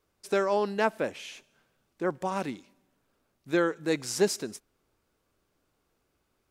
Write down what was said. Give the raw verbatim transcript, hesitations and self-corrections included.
their own nefesh, their body, their the existence.